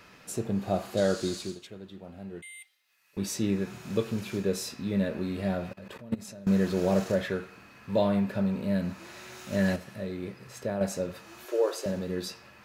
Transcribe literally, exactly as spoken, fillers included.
Sip and puff therapy through the Trilogy one hundred. We see that looking through this unit, we have twenty centimeters of water pressure volume coming in and a, a status of four centimeters